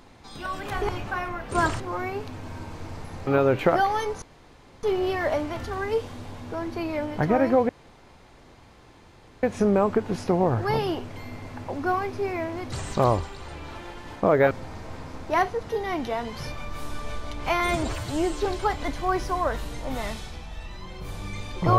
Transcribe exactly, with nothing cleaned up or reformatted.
You only have eight fireworks left, Rory. Another truck. Go into your inventory. Go into your inventory. I gotta go get, get some milk at the store. Wait. Go into your inventory. Oh. Oh, I got. You have fifty-nine gems. And you can put the toy sword in there. Go